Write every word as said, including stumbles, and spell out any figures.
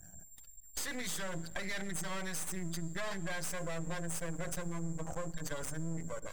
چی میشد اگر میتوانستیم که ده درصد اول ثروتمان به خود اجازه میدادند؟